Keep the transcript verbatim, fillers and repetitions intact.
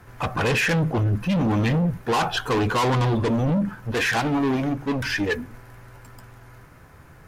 Apareixen contínuament plats que li cauen al damunt deixant-lo inconscient.